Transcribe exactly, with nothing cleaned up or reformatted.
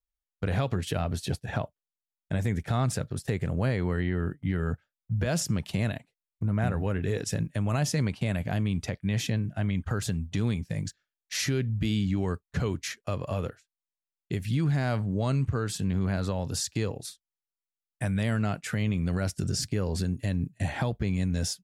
but a helper's job is just to help. And I think the concept was taken away where your your best mechanic, no matter what it is, and, and when I say mechanic, I mean technician, I mean person doing things, should be your coach of others. If you have one person who has all the skills and they are not training the rest of the skills and, and helping in this